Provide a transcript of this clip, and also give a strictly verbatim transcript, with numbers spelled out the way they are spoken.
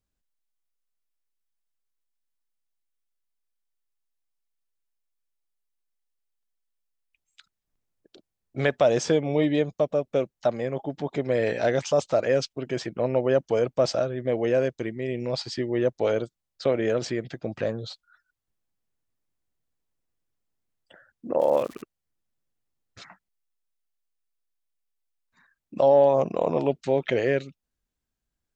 Me parece muy bien, papá, pero también ocupo que me hagas las tareas porque si no, no voy a poder pasar y me voy a deprimir y no sé si voy a poder sobrevivir al siguiente cumpleaños. No, no, no, no lo puedo creer.